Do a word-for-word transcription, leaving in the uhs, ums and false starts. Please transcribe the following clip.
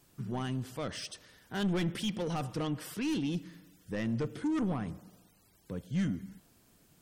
wine first, and when people have drunk freely, then the poor wine. But you